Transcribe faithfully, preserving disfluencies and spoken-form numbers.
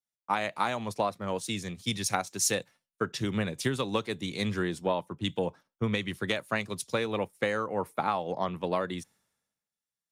I, I almost lost my whole season. He just has to sit for two minutes. Here's a look at the injury as well for people who maybe forget. Frank, let's play a little fair or foul on Vilardi's.